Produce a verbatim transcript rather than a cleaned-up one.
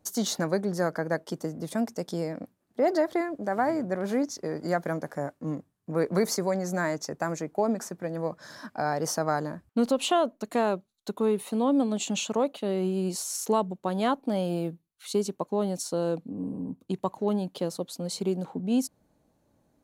частично выглядело, когда какие-то девчонки такие: «Привет, Джеффри, давай дружить». Я прям такая: вы, вы всего не знаете. Там же и комиксы про него э, рисовали. Ну, это вообще такая, такой феномен очень широкий и слабо понятный. И все эти поклонницы и поклонники, собственно, серийных убийц,